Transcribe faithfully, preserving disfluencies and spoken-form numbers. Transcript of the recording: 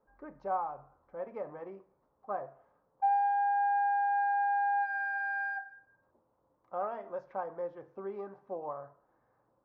Good job. Try it again. Ready? Play. All right, let's try measure three and four.